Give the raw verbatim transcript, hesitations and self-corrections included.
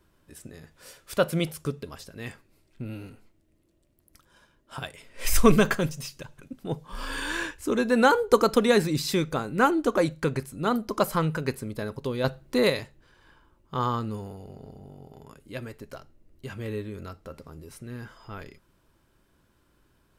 ですね。ふたつみっつ作ってましたね。うん。はい。そんな感じでした。もう、それでなんとかとりあえずいっしゅうかん、なんとかいっかげつ、なんとかさんかげつみたいなことをやって、あのー、やめてた。やめれるようになったって感じですね。はい。